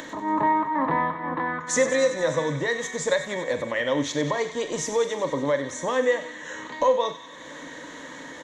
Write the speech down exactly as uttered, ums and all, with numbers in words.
Всем привет, меня зовут Дядюшка Серафим, это мои научные байки, и сегодня мы поговорим с вами об